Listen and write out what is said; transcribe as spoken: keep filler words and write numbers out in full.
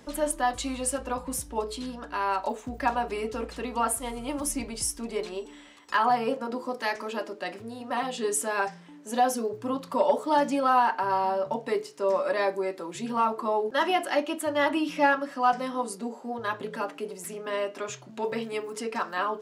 Sa stačí, že sa trochu spotím a ofúka ma vietor, ktorý vlastne ani nemusí byť studený, ale jednoducho tá koža to tak vníma, že sa zrazu prudko ochladila a opäť to reaguje tou žihlavkou. Naviac aj keď sa nadýcham chladného vzduchu, napríklad keď v zime trošku pobehnem, utekám na